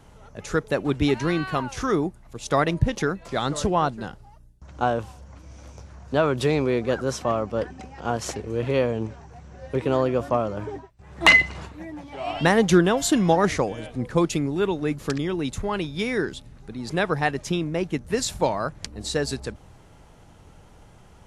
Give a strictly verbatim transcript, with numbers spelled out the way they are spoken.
a trip that would be a dream come true for starting pitcher John Sawadna. I've never dreamed we would get this far, but I see we're here and we can only go farther. Manager Nelson Marshall has been coaching Little League for nearly twenty years, but he's never had a team make it this far and says it's a